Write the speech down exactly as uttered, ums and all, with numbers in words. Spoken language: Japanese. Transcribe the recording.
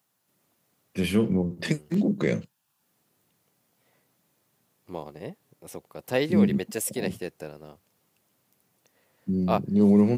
でしょ？もう天国やん。まあね。そっか、タイ料理めっちゃ好きな人やったらな。うん。あ、いや、俺ほん